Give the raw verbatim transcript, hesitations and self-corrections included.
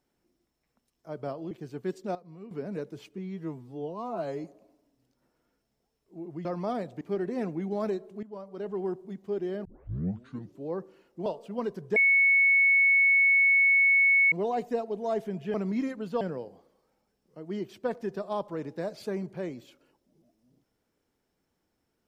about because if it's not moving at the speed of light, we our minds we put it in. We want it. We want whatever we're, we put in. Looking for well, so we want it to. De- we're like that with life in general. An immediate result. In general, right? We expect it to operate at that same pace.